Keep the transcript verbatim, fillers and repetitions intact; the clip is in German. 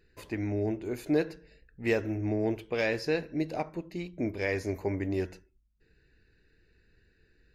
auf dem Mond öffnet, werden Mondpreise mit Apothekenpreisen kombiniert.